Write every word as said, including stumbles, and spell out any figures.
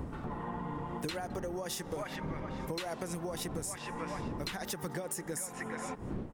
The rapper, the worshipper, for rappers and worshippers, a patch of for God seekers.